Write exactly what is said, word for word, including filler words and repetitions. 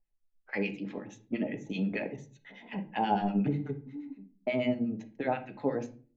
crazy for, you know, seeing ghosts. Um, and throughout the course